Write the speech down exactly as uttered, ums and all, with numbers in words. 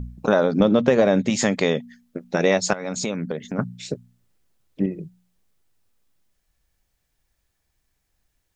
Claro, no, no te garantizan que las tareas salgan siempre, ¿no? Sí.